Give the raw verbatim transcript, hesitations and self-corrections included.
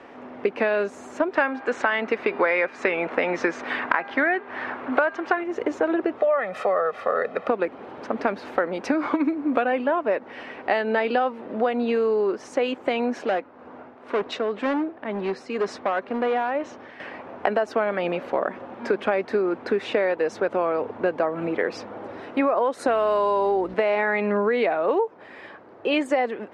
Because sometimes the scientific way of saying things is accurate, but sometimes it's a little bit boring for, for the public, sometimes for me too, but I love it. And I love when you say things like for children and you see the spark in their eyes, and that's what I'm aiming for, to try to, to share this with all the Darwin leaders. You were also there in Rio. Is that